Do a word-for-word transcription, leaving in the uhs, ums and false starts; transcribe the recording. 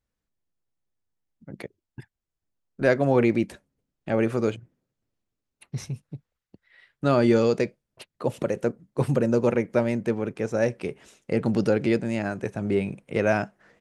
Ok. Le da como gripita. Abrí Photoshop. No, yo te comprendo, comprendo correctamente porque sabes que el computador que yo tenía antes también era